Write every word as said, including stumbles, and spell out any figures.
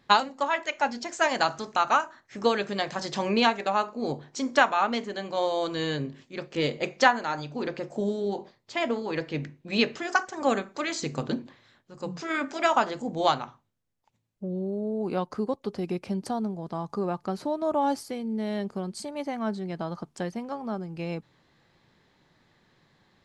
다음 거 할 때까지 책상에 놔뒀다가 그거를 그냥 다시 정리하기도 하고 진짜 마음에 드는 거는 이렇게 액자는 아니고 이렇게 고체로 이렇게 위에 풀 같은 거를 뿌릴 수 있거든. 그래서 그 풀 뿌려가지고 모아놔. 오, 야, 그것도 되게 괜찮은 거다. 그 약간 손으로 할 수 있는 그런 취미 생활 중에 나도 갑자기 생각나는 게